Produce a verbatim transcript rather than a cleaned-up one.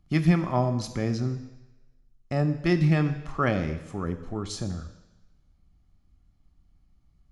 give him alms basin, and bid him pray for a poor sinner.